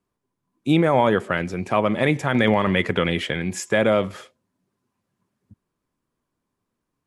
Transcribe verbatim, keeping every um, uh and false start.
email all your friends and tell them anytime they want to make a donation, instead of